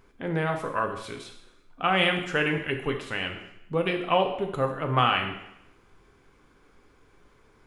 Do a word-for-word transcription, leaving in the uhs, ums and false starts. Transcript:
And now for Arguses. I am treading a quicksand, but it ought to cover a mine.